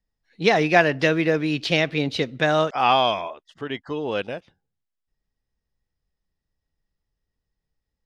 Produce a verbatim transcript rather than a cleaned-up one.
Yeah, you got a W W E Championship belt. Oh, it's pretty cool, isn't it?